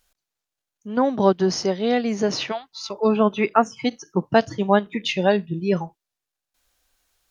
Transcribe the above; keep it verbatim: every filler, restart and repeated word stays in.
Nombre de ses réalisations sont aujourd'hui inscrites au patrimoine culturel de l'Iran.